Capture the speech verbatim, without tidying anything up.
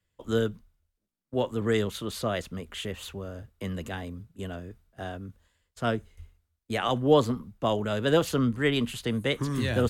the what the real sort of seismic shifts were in the game, you know. Um, so, yeah, I wasn't bowled over. There were some really interesting bits. Mm, yeah. There were